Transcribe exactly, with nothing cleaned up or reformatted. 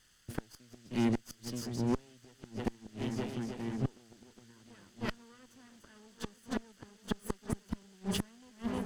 and it's way different than way different than what we're not now. And a lot of times I will just feel about just like this kind of training.